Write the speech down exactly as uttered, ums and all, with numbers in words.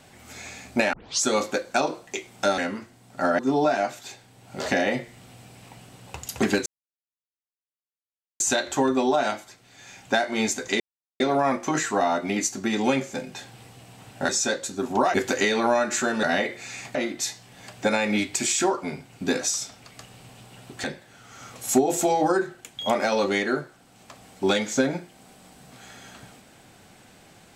Now, so if the L um, all right, to the left, okay, if it's set toward the left, that means the aileron push rod needs to be lengthened. Or set to the right. If the aileron trim is right, right, then I need to shorten this. Okay, full forward on elevator, lengthen.